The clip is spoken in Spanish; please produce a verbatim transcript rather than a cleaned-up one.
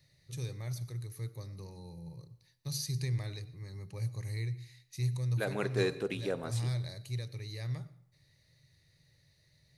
ocho de marzo creo que fue cuando, no sé si estoy mal, eh, me, me puedes corregir, si es cuando La fue muerte de cuando, la, Toriyama, ajá, sí. la Akira Toriyama,